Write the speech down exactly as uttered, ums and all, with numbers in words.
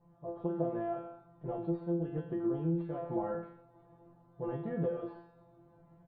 I'll click on that, and I'll just simply hit the green check mark. When I do this,